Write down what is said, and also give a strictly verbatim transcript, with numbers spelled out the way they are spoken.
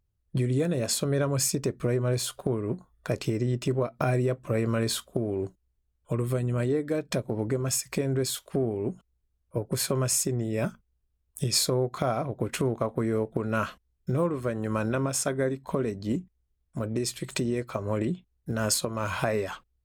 Juliana yasomera mu City Primary School kati eriyitibwa Aria Primary School. Oluvannyuma yeegatta ku Bugema Secondary School okusoma siniya esooka okutuuka ku yookuna, n'oluvannyuma Namasagali College mu disitulikiti y'e Kamuli n'asoma haya.